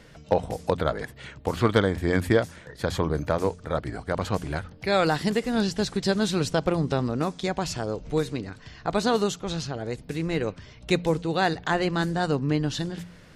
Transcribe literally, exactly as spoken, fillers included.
Ojo, otra vez. Por suerte la incidencia se ha solventado rápido. ¿Qué ha pasado, Pilar? Claro, la gente que nos está escuchando se lo está preguntando, ¿no? ¿Qué ha pasado? Pues mira, ha pasado dos cosas a la vez. Primero, que Portugal ha demandado menos energía.